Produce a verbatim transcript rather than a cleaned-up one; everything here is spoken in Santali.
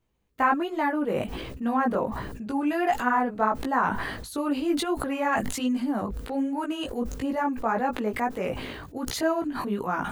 ᱛᱟᱢᱤᱞᱱᱟᱲᱩ ᱨᱮ ᱱᱚᱣᱟ ᱫᱚ ᱫᱩᱞᱟᱹᱲ ᱟᱨ ᱵᱟᱯᱞᱟ ᱥᱩᱨᱦᱤᱡᱩᱜ ᱨᱮᱭᱟᱜ ᱪᱤᱱᱦᱟᱹ ᱯᱚᱝᱜᱩᱱᱤ ᱩᱛᱛᱷᱤᱨᱟᱢ ᱯᱚᱨᱚᱵᱽ ᱞᱮᱠᱟᱛᱮ ᱩᱪᱷᱟᱹᱱ ᱦᱩᱭᱩᱜᱼᱟ ᱾